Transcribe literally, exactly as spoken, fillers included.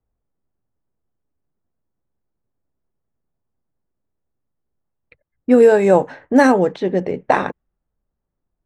有有有，那我这个得大